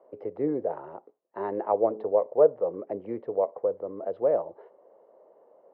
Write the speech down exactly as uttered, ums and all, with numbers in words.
to do that, and I want to work with them and you to work with them as well.